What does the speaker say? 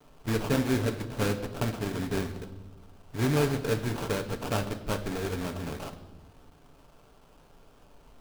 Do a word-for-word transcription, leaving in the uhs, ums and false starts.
The Assembly had declared the country in danger. Rumors of every sort of frantic popular imagination.